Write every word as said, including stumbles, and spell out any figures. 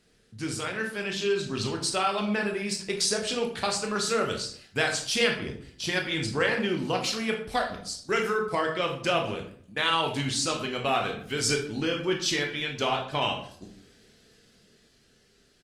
Designer finishes, resort-style amenities, exceptional customer service. That's Champion. Champion's brand new luxury apartments. River Park of Dublin. Now do something about it. Visit live with champion dot com.